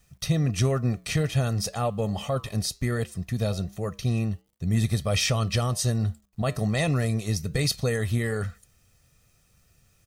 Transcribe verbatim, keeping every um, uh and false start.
Tim Jordan Kirtan's album Heart and Spirit from two thousand fourteen. The music is by Sean Johnson. Michael Manring is the bass player here.